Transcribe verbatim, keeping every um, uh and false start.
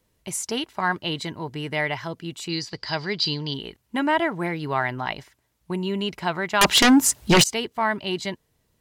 A State Farm agent will be there to help you choose the coverage you need, no matter where you are in life. When you need coverage options, your State Farm agent